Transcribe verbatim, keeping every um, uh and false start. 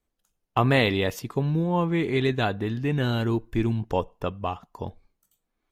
Amelia si commuove e le dà del denaro per un po' tabacco.